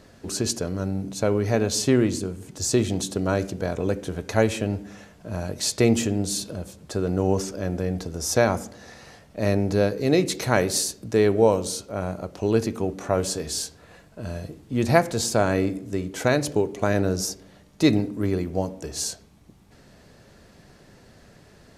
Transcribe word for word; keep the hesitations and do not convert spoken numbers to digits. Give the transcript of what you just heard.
system, and so we had a series of decisions to make about electrification, uh, extensions uh, to the north and then to the south. And uh, in each case there was uh, a political process. Uh, you'd have to say the transport planners didn't really want this.